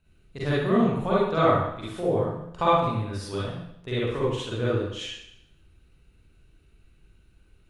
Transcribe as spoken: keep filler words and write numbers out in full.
It had grown quite dark before, talking in this way, they approached the village.